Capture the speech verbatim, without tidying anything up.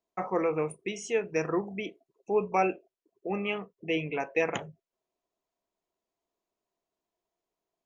Bajo los auspicios de Rugby Football Union de Inglaterra.